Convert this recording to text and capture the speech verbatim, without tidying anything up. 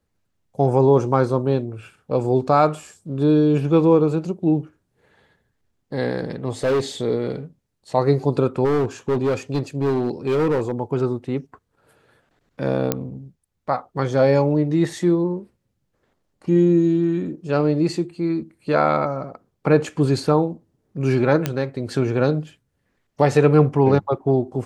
com valores mais ou menos avultados de jogadoras entre clubes. Eh, não sei se, se alguém contratou, chegou ali aos quinhentos mil euros ou uma coisa do tipo. Ahm, Pá, mas já é um indício que já é um indício que, que há predisposição dos grandes, né, que tem que ser os grandes. Vai ser o mesmo problema Sim. com, com o